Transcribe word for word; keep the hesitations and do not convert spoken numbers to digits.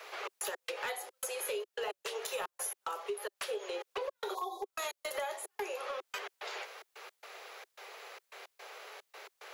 Sorry, I suppose you say like you can't stop, it's a pendant. I'm not going to that, sorry.